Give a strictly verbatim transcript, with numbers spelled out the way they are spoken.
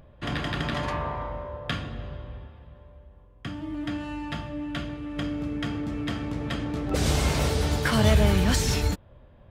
これでよし。